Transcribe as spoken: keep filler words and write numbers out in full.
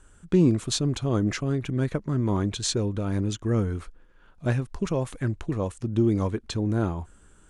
been for some time trying to make up my mind to sell Diana's Grove. I have put off and put off the doing of it till now.